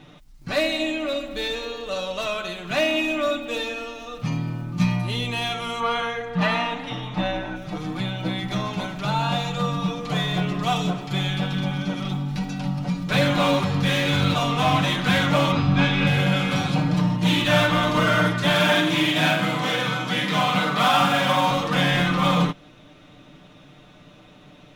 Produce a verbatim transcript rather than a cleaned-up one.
Railroad Bill, oh Lordy, Railroad Bill. He never worked and he never will. We're gonna ride old Railroad Bill. Railroad Bill, oh Lordy, Railroad Bill. He never worked and he never will. We're gonna ride old Railroad Bill.